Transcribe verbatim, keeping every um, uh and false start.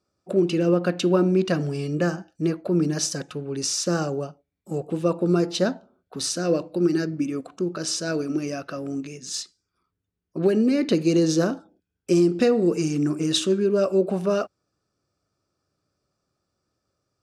kuntira wakati wa mita mwenda ne kkumi na ssatu buli ssaawa okuva ku makya ku ssaawa kkumi na bbiri okutuuka ssaawa emu ey'akawungeezi. Bwe nneetegereza empewo eno esuubirwa okuva